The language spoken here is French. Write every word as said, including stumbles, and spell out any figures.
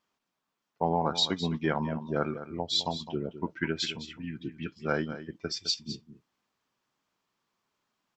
Pendant la Seconde Guerre mondiale, l'ensemble de la population juive de Birzeit est assassinée.